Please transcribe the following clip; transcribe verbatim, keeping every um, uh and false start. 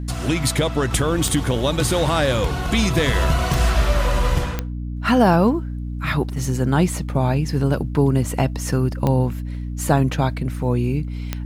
Leagues Cup returns to Columbus, Ohio. Be there. Hello. I hope this is a nice surprise with a little bonus episode of Soundtracking for you.